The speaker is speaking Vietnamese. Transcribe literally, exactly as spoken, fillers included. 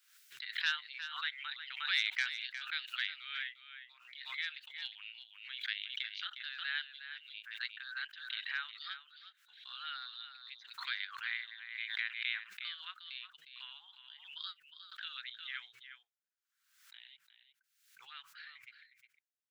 Thể thao thì nó lành mạnh, nó khỏe, càng nghiện nó càng khỏe người. Còn nghiện game thì cũng ổn, mình phải kiểm soát thời gian, mình phải dành thời gian chơi thể thao nữa. Không có là cái sức khỏe của ngày càng kém, cơ bắp thì không có, mỡ mỡ thừa thì nhiều. Đấy, đúng không?